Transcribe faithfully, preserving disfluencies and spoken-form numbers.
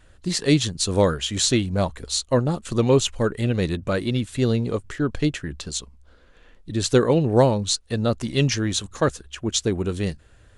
These agents of ours, you see, Malchus, are not for the most part animated by any feeling of pure patriotism. It is their own wrongs and not the injuries of Carthage which they would avenge.